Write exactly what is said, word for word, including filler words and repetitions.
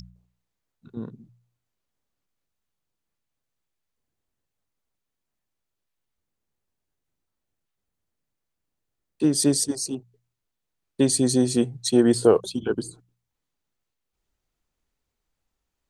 Mm. Sí, sí, sí, sí. Sí, sí, sí, sí. Sí he visto, sí lo he visto.